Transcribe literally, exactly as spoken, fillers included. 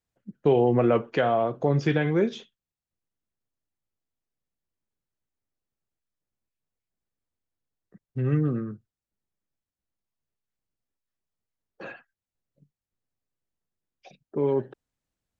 तो मतलब क्या, कौन सी लैंग्वेज? हम्म। तो